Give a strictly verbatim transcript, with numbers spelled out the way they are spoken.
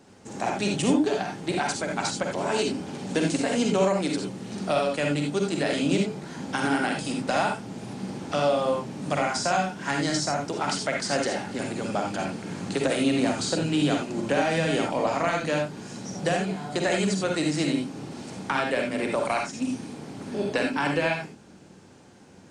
tapi juga di aspek-aspek lain. Dan kita ingin dorong itu. Uh, Kemdikbud tidak ingin anak-anak kita uh, merasa hanya satu aspek saja yang dikembangkan. Kita ingin yang seni, yang budaya, yang olahraga, dan kita ingin seperti di sini ada meritokrasi dan ada